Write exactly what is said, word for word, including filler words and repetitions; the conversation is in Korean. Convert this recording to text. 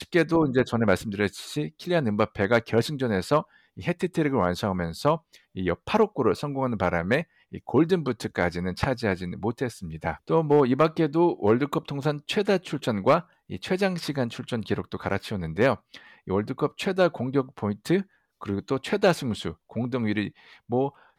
아쉽게도 이제 전에 말씀드렸듯이 킬리안 음바페가 결승전에서 이 해트트릭을 완성하면서 이 팔 호 골을 성공하는 바람에 이 골든부트까지는 차지하지는 못했습니다. 또 뭐 이 밖에도 월드컵 통산 최다 출전과 이 최장 시간 출전 기록도 갈아치웠는데요. 이 월드컵 최다 공격 포인트 그리고 또 최다 승수, 공동일 위 뭐